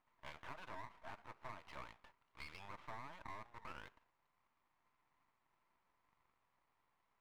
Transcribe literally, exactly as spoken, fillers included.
and cut it off at the thigh joint, leaving the thigh on the bird.